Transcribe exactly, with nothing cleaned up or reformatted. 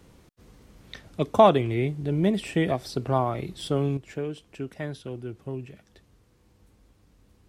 Accordingly, the Ministry of Supply soon chose to cancel the project.